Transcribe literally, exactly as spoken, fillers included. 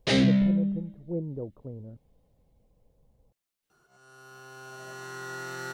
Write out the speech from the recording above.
The Penitent Window Cleaner.